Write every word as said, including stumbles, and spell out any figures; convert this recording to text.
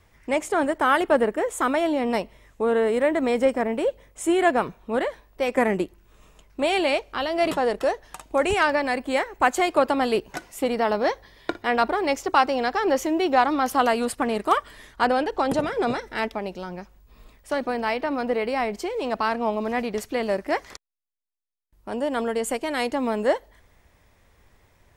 Next வந்து தாளிப்பதற்கு சமையல் எண்ணெய் ஒரு இரண்டு மேஜை கரண்டி, சீரகம் ஒரு தேக்கரண்டி. மேலே அலங்கரிப்பதற்கு பொடியாக நறுக்கிய பச்சை கொத்தமல்லி சிறிதளவு. அண்ட் அப்புறம் நெக்ஸ்ட் பார்த்தீங்கன்னாக்கா அந்த சிந்தி கரம் மசாலா யூஸ் பண்ணியிருக்கோம், அது வந்து கொஞ்சமாக நம்ம ஆட் பண்ணிக்கலாங்க. ஸோ இப்போ இந்த ஐட்டம் வந்து ரெடி ஆகிடுச்சு. நீங்கள் பாருங்கள், உங்கள் முன்னாடி டிஸ்பிளேல இருக்குது. வந்து நம்மளுடைய செகண்ட் ஐட்டம் வந்து